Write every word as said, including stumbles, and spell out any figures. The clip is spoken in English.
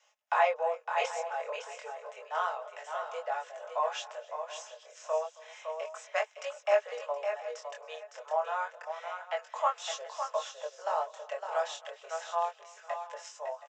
I won't miss my opportunity now as I did after Austerlitz, he thought, expecting every moment to meet the monarch and conscious of the blood that rushed to his heart at the thought.